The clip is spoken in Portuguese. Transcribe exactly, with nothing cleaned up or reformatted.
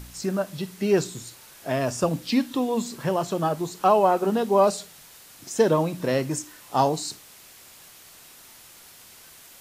oficina de textos. É, são títulos relacionados ao agronegócio que serão entregues aos